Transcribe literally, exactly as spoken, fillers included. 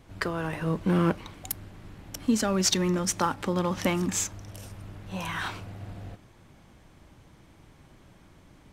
God, I hope not. He's always doing those thoughtful little things. Yeah.